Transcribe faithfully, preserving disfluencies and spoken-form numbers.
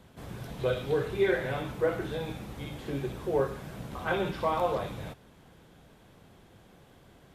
But we're here, and I'm representing you to the court. I'm in trial right now.